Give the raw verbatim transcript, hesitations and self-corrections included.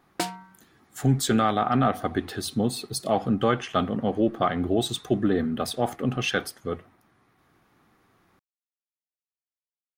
Funktionaler Analphabetismus ist auch in Deutschland und Europa ein großes Problem, das oft unterschätzt wird.